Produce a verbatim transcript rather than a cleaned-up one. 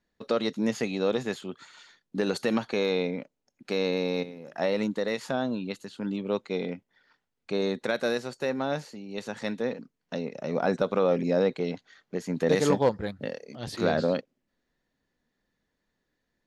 autor ya tiene seguidores de su, de los temas que, que a él le interesan y este es un libro que, que trata de esos temas y esa gente hay, hay alta probabilidad de que les De que lo interese. compren. Eh, Así es. claro,